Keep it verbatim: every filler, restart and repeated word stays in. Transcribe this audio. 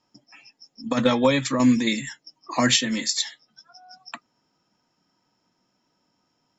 but away from the alchemist.